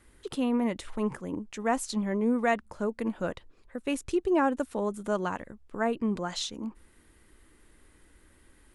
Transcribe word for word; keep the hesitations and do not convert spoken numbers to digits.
She came in a twinkling, dressed in her new red cloak and hood, her face peeping out of the folds of the latter, bright and blushing.